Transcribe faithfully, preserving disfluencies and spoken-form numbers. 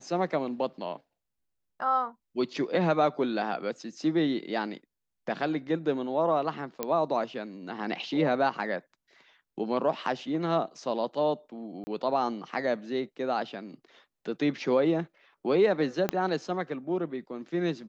السمكة من بطنها اه. وتشقها بقى كلها، بس تسيبي يعني تخلي الجلد من ورا لحم في بعضه عشان هنحشيها بقى حاجات. وبنروح حاشينها سلطات و- وطبعا حاجة بزيت كده عشان تطيب شوية. وهي بالذات يعني السمك البوري بيكون فيه نسبة